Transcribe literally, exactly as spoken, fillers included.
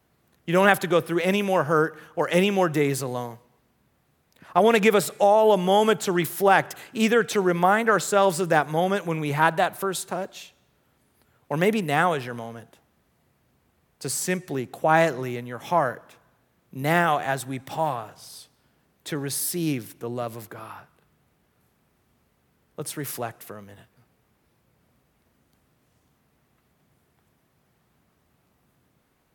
You don't have to go through any more hurt or any more days alone. I want to give us all a moment to reflect, either to remind ourselves of that moment when we had that first touch, or maybe now is your moment to simply, quietly in your heart, now as we pause, to receive the love of God. Let's reflect for a minute.